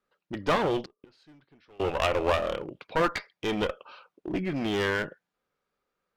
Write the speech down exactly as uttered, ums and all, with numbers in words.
McDonald assumed control of Idlewild Park in Ligonier